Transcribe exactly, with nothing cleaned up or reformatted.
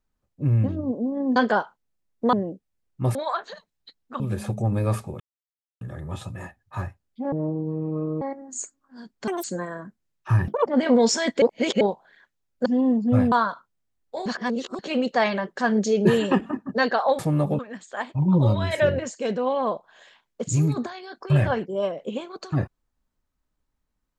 ううん。ん、うん、なんか、まあ、うんもまあ、う、なのでそこを目指すことになりましたね。はい。へえ、そうだったんですね。はい。なんかでも、そうやって、結構、うんうん、はい。まあ、大バカにこけみたいな感じに、なんか、おそんなこと、ごめんなさい、そうなん思えですよ。るんですけど、え、そうん、の大学以はい。外で、英語とはい。